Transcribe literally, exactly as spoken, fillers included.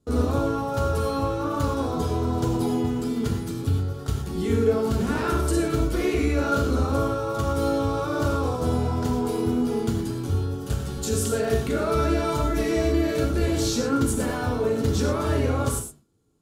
You don't have to be alone. Just let go your inhibitions now. Enjoy your